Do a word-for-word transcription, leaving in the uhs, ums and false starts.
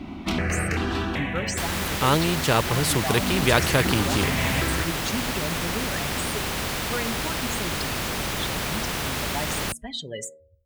आंगी जापह सूत्र की व्याख्या कीजिए। For important safety, specialist